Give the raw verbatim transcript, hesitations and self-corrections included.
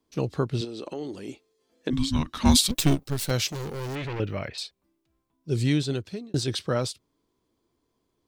purposes only and does not constitute professional or legal advice. The views and opinions expressed